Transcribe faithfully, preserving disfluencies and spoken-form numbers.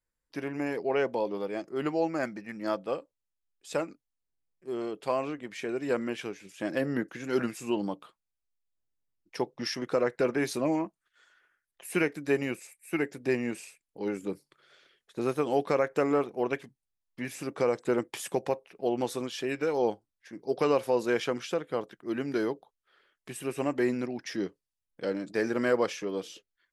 dirilmeyi oraya bağlıyorlar. Yani ölüm olmayan bir dünyada sen e, Tanrı gibi şeyleri yenmeye çalışıyorsun. Yani en büyük gücün ölümsüz olmak. Çok güçlü bir karakter değilsin ama sürekli deniyorsun. Sürekli deniyorsun o yüzden. İşte zaten o karakterler oradaki bir sürü karakterin psikopat olmasının şeyi de o. Çünkü o kadar fazla yaşamışlar ki artık ölüm de yok. Bir süre sonra beyinleri uçuyor. Yani delirmeye başlıyorlar.